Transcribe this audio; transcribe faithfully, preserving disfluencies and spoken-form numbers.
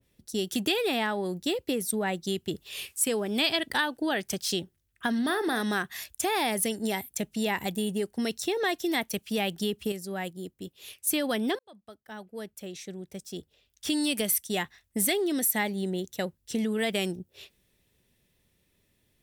ke ki daina yawo gefe zuwa gefe. Sai wannan 'yar ƙaguwar ta ce, amma mama ta yaya zan iya tafiya a daidai kuma ke ma kina tafiya gefe zuwa gefe? Sai wannan babbar ƙaguwar ta yi shiru ta ce, kin yi gaskiya, zan yi misali mai kyau, ki lura da ni.